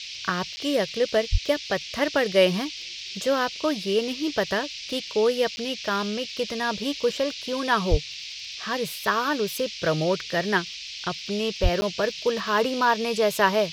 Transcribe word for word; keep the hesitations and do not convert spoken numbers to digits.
आपकी अक्ल पर क्या पत्थर पड़ गए हैं जो आपको ये नहीं पता कि कोई अपने काम में कितना भी कुशल क्यों न हो, हर साल उसे प्रमोट करना अपने पैरों पर कुल्हाड़ी मारने जैसा है।